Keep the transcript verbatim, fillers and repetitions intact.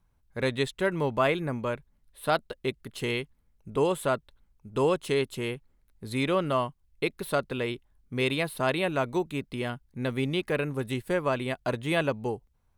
Registered mobile number ਸੱਤ ਇੱਕ ਛੇ ਦੋ ਸੱਤ ਦੋ ਛੇ ਛੇ ਜ਼ੀਰੋ ਨੌਂ ਇੱਕ ਸੱਤ ਲਈ ਮੇਰੀਆਂ ਸਾਰੀਆਂ ਲਾਗੂ ਕੀਤੀਆਂ ਨਵੀਨੀਕਰਨ ਵਜੀਫੇ ਵਾਲੀਆਂ ਅਰਜ਼ੀਆਂ ਲੱਭੋ।